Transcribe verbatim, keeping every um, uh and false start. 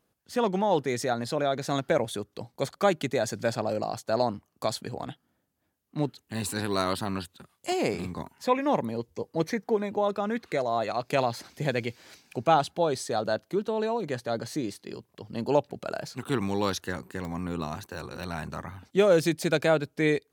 silloin kun me oltiin siellä, niin se oli aika sellainen perusjuttu, koska kaikki tiesi, että Vesalan yläasteella on kasvihuone. Mut, ei sitä sillä lailla osannut sitä. Ei, niinku. Se oli normijuttu. Mutta sitten kun niinku alkaa nyt kelaa ja kelas tietenkin, kun pääsi pois sieltä, että kyllä tuo oli oikeasti aika siisti juttu, niin kuin loppupeleissä. No kyllä mulla olisi kelvannut yläasteella eläintarha. Joo, ja sitten sitä käytettiin